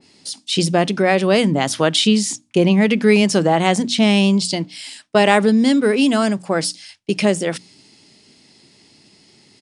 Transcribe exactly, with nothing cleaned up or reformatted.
she's about to graduate, and that's what she's getting her degree in, so that hasn't changed. And but I remember, you know, and of course, because they're